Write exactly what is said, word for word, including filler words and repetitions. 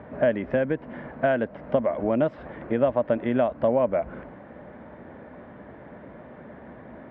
آلي ثابت، آلة طبع ونسخ، إضافة إلى طوابع